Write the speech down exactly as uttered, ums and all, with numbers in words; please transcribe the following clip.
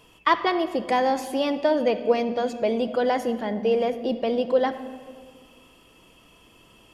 Ha planificado cientos de cuentos, películas infantiles y películas